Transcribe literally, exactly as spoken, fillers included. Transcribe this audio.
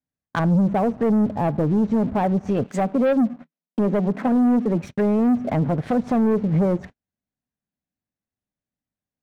Um, he's also been uh, the regional privacy executive. He has over twenty years of experience, and for the first ten years of his